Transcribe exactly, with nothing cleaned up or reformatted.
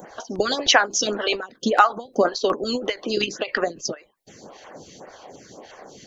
Estas bonan ŝancon rimarki alvokon sur unu de tiuj frekvencoj.